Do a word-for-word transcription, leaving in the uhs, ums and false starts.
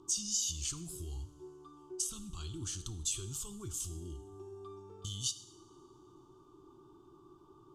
惊喜生活，三百六十度全方位服务。一